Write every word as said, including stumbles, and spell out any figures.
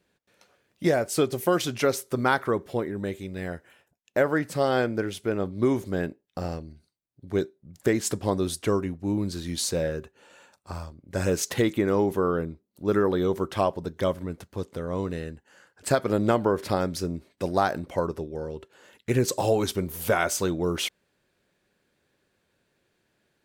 Yeah, so to first address the macro point you're making there, every time there's been a movement um, with based upon those dirty wounds, as you said, um, that has taken over and literally overtoppled the government to put their own in. It's happened a number of times in the Latin part of the world. It has always been vastly worse.